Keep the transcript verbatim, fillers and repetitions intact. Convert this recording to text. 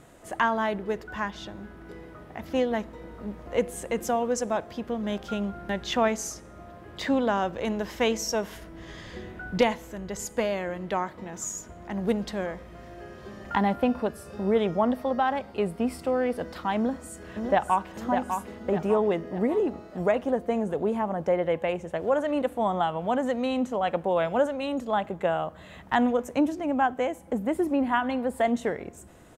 It's allied with passion. I feel like it's, it's always about people making a choice to love in the face of death and despair and darkness and winter. And I think what's really wonderful about it is these stories are timeless. They're archetypes. They deal with really regular things that we have on a day-to-day basis. Like, what does it mean to fall in love? And what does it mean to like a boy? And what does it mean to like a girl? And what's interesting about this is this has been happening for centuries.